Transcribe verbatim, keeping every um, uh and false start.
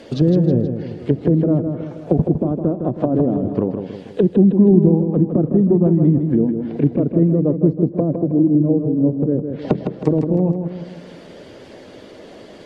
che sembra occupata a fare altro. E concludo ripartendo dall'inizio, ripartendo da questo parco voluminoso di nostre proposte.